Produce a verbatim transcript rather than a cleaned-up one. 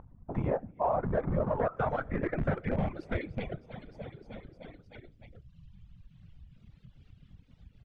है और गर्मियों में बहुत दाम आती है, लेकिन सर्दियों में